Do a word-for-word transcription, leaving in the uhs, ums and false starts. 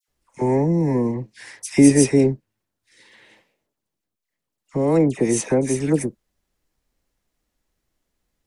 Oh, sí, sí, sí. Oh, interesante. Eso es lo que